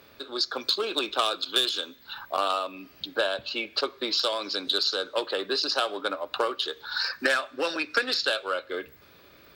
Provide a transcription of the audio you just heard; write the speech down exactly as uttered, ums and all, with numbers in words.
It was completely Todd's vision um, that he took these songs and just said, okay, this is how we're going to approach it. Now, when we finished that record,